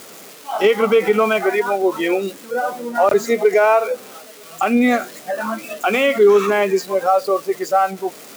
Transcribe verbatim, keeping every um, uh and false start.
एक रुपये किलो में गरीबों को गेहूँ और इसी प्रकार अन्य अनेक योजनाएं जिसमें खास तौर से किसान को